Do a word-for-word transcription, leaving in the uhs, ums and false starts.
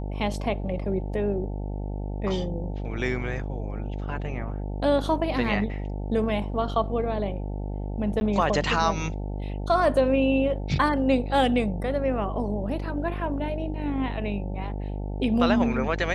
แฮชแท็กใน Twitter เออผมลืมเลยโหพลาดได้ไงวะเออเข้าไปอ่านรู้ไหมว่าเขาพูดว่าอะไรมันจะมีกว่าจะทำก็อาจจะมีอ่านหนึ่งเออหนึ่งก็จะมีแบบโอ้โหให้ทำก็ทำได้นี่นาอะไรอย่างเงี้ยอีกมุมตอนแรกผมนึกว่าจะ